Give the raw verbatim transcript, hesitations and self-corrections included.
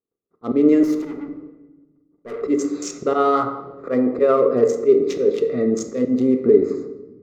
Armenian Baptista Frankel Estate Church and Stangee Place.